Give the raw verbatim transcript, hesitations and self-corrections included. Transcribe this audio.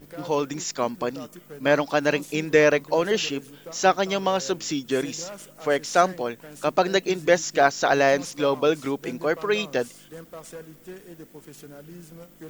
holdings company. Meron ka na ring indirect ownership sa kanyang mga subsidiaries. For example, kapag nag-invest ka sa Alliance Global Group Incorporated,